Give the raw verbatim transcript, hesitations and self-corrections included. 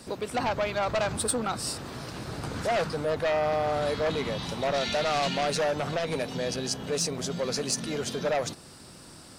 klubilt läheb aina paremuse suunas. Ja, ütleme, ega, ega oligi, et ma arvan, et täna ma ise noh, nägin, et meie sellised pressingus võib olla sellist kiirust ja teravust.